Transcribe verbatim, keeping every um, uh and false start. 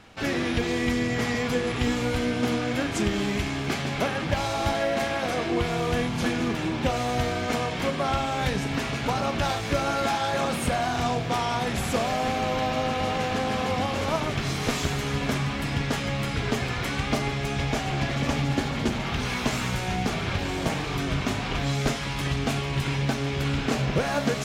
Believe in unity, and I am willing to compromise, but I'm not gonna lie or sell my soul. Every